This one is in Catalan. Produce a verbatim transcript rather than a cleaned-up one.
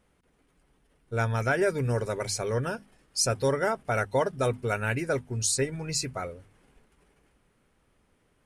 La Medalla d'Honor de Barcelona s'atorga per acord del plenari del Consell Municipal.